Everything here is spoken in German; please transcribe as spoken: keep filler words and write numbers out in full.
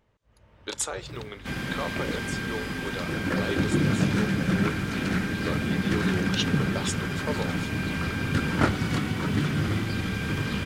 Bezeichnungen wie Körpererziehung oder Leibeserziehung wurden gegenüber ideologischen Belastungen verworfen.